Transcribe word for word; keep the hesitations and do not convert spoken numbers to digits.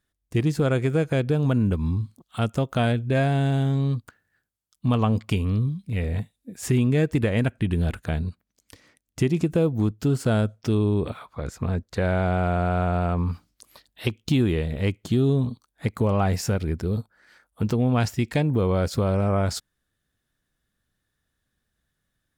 Jadi suara kita kadang mendem atau kadang melengking, ya, sehingga tidak enak didengarkan. Jadi kita butuh satu apa semacam E Q ya, E Q equalizer gitu, untuk memastikan bahwa suara